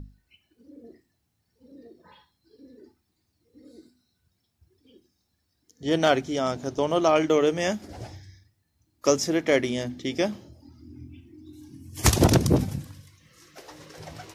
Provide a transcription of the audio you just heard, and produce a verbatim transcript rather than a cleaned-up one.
ये नर की आंख है, दोनों लाल डोरे में है, कल्सरे टेडी हैं, ठीक है।